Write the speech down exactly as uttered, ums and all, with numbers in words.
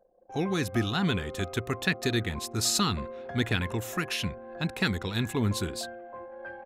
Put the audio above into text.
always be laminated to protect it against the sun, mechanical friction, and chemical influences.